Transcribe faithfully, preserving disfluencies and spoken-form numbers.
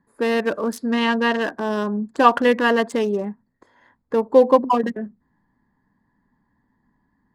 फिर उसमें अगर अ, चॉकलेट वाला चाहिए तो कोको पाउडर